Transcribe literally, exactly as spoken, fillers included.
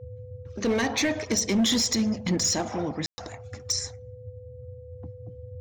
The metric is interesting in several respects.